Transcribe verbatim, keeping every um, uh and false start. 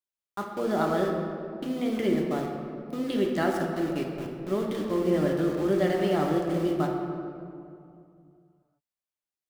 அப்போது அவள் பின்னென்று இருப்பாள். துண்டிவிட்டால் சத்தம் கேட்கும். ரோட்டில் போகிறவர்கள் ஒரு தடவையாவது திரும்பி பார்க்க